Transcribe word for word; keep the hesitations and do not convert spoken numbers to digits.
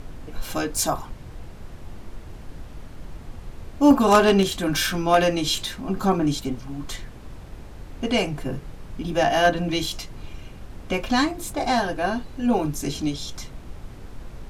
voll Zorn. O grolle nicht und schmolle nicht und komme nicht in Wut. Bedenke, lieber Erdenwicht, der kleinste Ärger lohnt sich nicht.